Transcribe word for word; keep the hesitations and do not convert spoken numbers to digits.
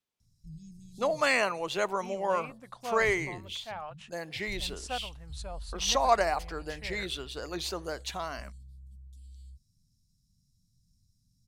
No man was ever more praised than Jesus, or sought after than Jesus, at least of that time.